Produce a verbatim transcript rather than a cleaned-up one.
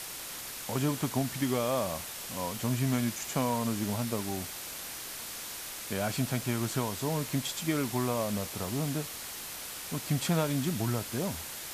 어제부터 권 피디가 어, 점심 메뉴 추천을 지금 한다고 네, 야심찬 계획을 세워서 오늘 김치찌개를 골라놨더라고요. 근데 김치 날인지 몰랐대요.